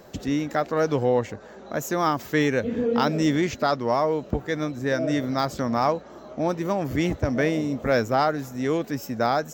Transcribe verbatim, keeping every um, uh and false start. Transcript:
Em Catolé do Rocha. Vai ser uma feira a nível estadual, por que não dizer a nível nacional, onde vão vir também empresários de outras cidades